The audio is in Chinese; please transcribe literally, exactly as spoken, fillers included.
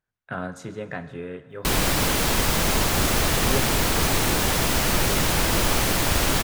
呃，期间感觉有很